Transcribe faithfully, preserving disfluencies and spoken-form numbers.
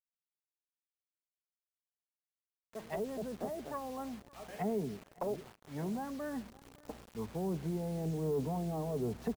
Hey, is the tape rolling? Hey, oh, you remember? Before G A N, we were going on with a six